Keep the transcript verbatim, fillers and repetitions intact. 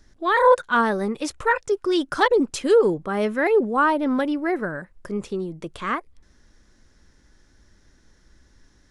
Wild Island is practically cut in two by a very wide and muddy river, continued the cat.